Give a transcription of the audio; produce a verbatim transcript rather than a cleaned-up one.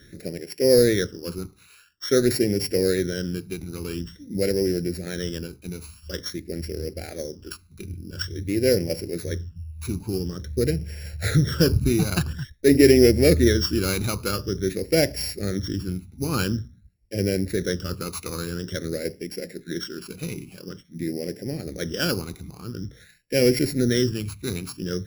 telling a story, or if it wasn't servicing the story, then it didn't really, whatever we were designing in a, in a fight sequence or a battle just didn't necessarily be there unless it was like too cool not to put in. But the uh, thing getting with Loki is, you know, I'd helped out with visual effects on season one, and then same thing, talked about story, and then Kevin Wright, the executive producer, said, hey, how much do you want to come on? I'm like, yeah, I want to come on. And yeah, it was just an amazing experience, you know,